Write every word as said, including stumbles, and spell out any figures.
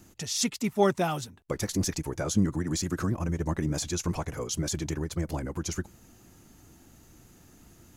to sixty-four thousand. By texting sixty-four thousand, you agree to receive recurring automated marketing messages from Pocket Host. Message and data rates may apply. No purchase required.